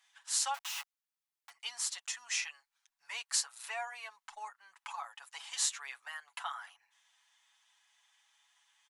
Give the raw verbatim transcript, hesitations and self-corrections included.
Such an institution makes a very important part of the history of mankind.